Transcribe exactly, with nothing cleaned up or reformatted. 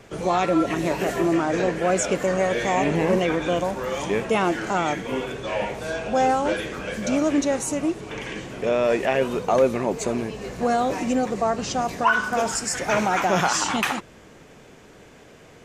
Well, I don't get my hair cut when my little boys get their hair cut mm-hmm. when they were little. Yeah. Down, uh, well, do you live in Jeff City? Uh, I, I live in Holt Summit. Well, you know the barber shop right across the street? Oh my gosh.